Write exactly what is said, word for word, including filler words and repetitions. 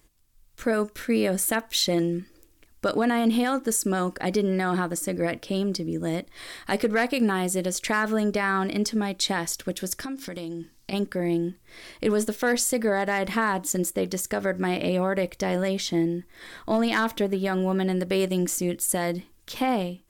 proprioception. But when I inhaled the smoke, I didn't know how the cigarette came to be lit. I could recognize it as traveling down into my chest, which was comforting, anchoring. It was the first cigarette I'd had since they discovered my aortic dilation. Only after the young woman in the bathing suit said, "Kay,"